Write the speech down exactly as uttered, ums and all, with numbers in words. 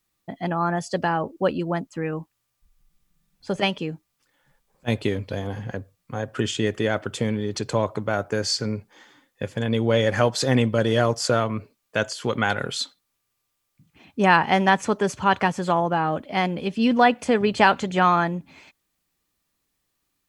and honest about what you went through. So thank you. Thank you, Diana. I, I appreciate the opportunity to talk about this. And if in any way it helps anybody else, um, that's what matters. Yeah. And that's what this podcast is all about. And if you'd like to reach out to John,